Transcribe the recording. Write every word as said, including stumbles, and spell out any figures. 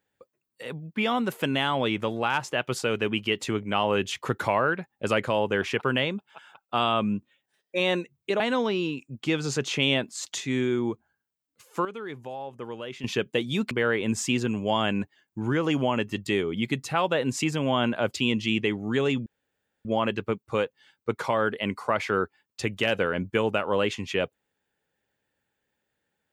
beyond the finale, the last episode that we get to acknowledge Cricard, as I call their shipper name. Um, and it finally gives us a chance to further evolve the relationship that you, Barry, in season one really wanted to do. You could tell that in season one of T N G, they really wanted to put, put Picard and Crusher together and build that relationship.